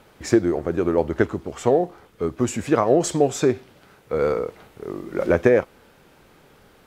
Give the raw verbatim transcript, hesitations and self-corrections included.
excès de, on va dire de l'ordre de quelques pourcents, euh, peut suffire à ensemencer euh, la, la terre.